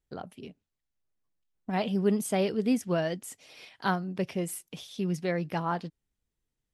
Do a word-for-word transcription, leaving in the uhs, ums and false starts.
love you. Right? He wouldn't say it with his words um, because he was very guarded